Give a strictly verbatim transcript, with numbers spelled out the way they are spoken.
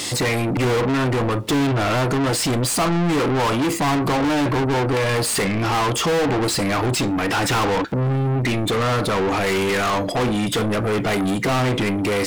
隻藥咧叫 Moderna 啦，咁啊試驗新藥喎，咦發覺咧嗰個嘅成效初步嘅成效好似唔係太差喎，咁變咗啦就係啊可以進入去第二階段嘅